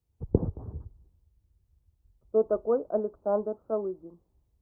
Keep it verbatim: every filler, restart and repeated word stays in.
Кто такой Александр Шалыгин?